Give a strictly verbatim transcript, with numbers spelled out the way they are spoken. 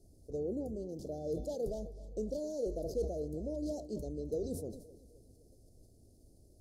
de volumen, entrada de carga, entrada de tarjeta de memoria y también de audífonos.